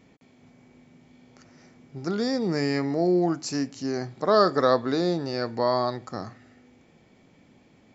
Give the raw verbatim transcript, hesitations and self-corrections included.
длинные мультики про ограбление банка